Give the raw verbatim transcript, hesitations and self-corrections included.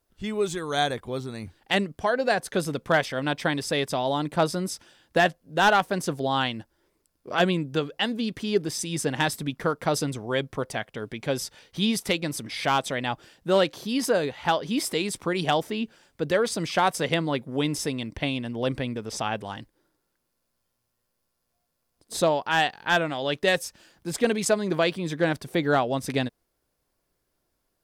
He was erratic, wasn't he? And part of that's because of the pressure. I'm not trying to say it's all on Cousins. That that offensive line, I mean, the M V P of the season has to be Kirk Cousins' rib protector because he's taking some shots right now. They're like he's a hell, he stays pretty healthy, but there are some shots of him like wincing in pain and limping to the sideline. So I I don't know, like that's that's going to be something the Vikings are going to have to figure out once again.